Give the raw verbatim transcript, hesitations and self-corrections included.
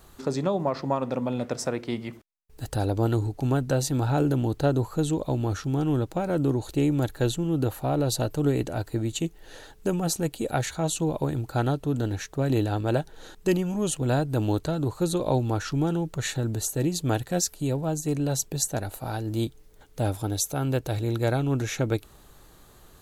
ښځینه او ماشومانو درملنه ترسره کیږي. د طالبانو حکومت داسې مهال د معتادو ښځو او ماشومانو لپاره د روغتیايي مرکزونو د فعال ساتلو ادعا کوي چې د مسلکي اشخاصو او امکاناتو د نشټوالي له امله د نیمروز ولایت د معتادو ښځو او ماشومانو په شل بستریز مرکز کې یوازې لس بستره فعال دي. د افغانستان د تحلیلګرانو د شبکې